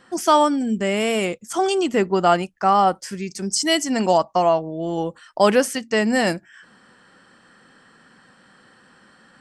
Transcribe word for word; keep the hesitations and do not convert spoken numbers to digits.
싸웠는데 성인이 되고 나니까 둘이 좀 친해지는 것 같더라고. 어렸을 때는